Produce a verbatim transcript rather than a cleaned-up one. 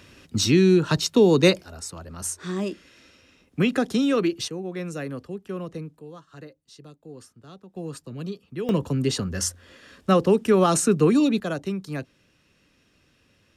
じゅうはちとうで争われます。はい、むいか金曜日正午現在の東京の天候は晴れ、芝コース、ダートコースともに良のコンディションです。なお東京は明日土曜日から天気が